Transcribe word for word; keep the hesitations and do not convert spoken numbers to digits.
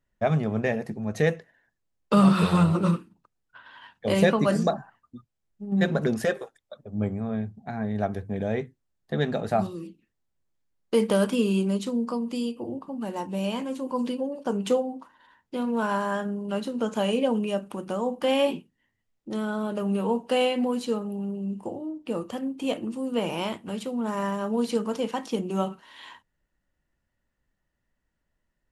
khá là nhiều vấn đề nữa thì cũng có chết. Ừ. Nhưng mà kiểu kiểu Ê, sếp không thì có. cũng bận, sếp Ừ. bận đường sếp bận được mình thôi, ai làm việc người đấy. Thế bên cậu sao? Ừ. Bên tớ thì nói chung công ty cũng không phải là bé, nói chung công ty cũng tầm trung. Nhưng mà nói chung tớ thấy đồng nghiệp của tớ ok. Ờ, đồng nghiệp ok, môi trường cũng kiểu thân thiện, vui vẻ. Nói chung là môi trường có thể phát triển được.